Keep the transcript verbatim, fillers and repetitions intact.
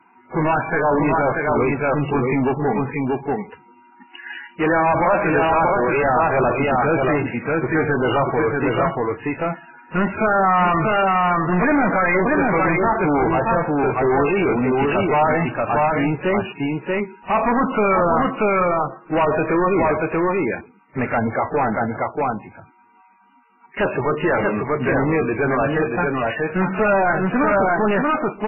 cum va chegar o universul cu un singur punct. Un singur punct. Ele au apărat deja teoria relativității, fusese deja folosită, însă în vremea în care este progresat cu această teorie unificatoare a științei, a apărut o altă teorie, o altă teorie, mecanica cuantică. Ce să vă cer, denumiri de genul acesta, însă trebuie să spuneți